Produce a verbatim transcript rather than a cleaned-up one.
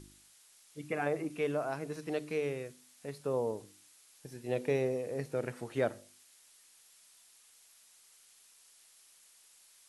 Y que la, y que la gente se tiene que, esto, que se tiene que, esto, refugiar.